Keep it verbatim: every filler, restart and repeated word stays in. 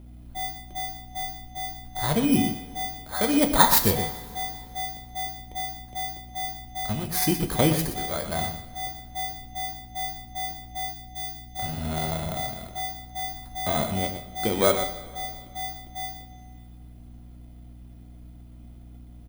How do you, how do you attach this? I'm like super close to it right now. Uh, alright, yeah, good work.